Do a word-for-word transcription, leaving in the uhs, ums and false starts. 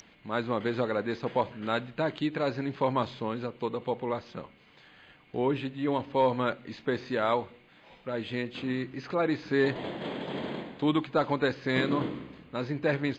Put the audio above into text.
Mais uma vez eu agradeço a oportunidade de estar aqui trazendo informações a toda a população. Hoje, de uma forma especial, para a gente esclarecer tudo o que está acontecendo nas intervenções